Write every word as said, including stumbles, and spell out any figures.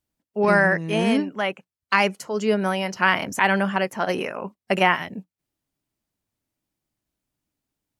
or mm-hmm. in like, I've told you a million times, I don't know how to tell you again.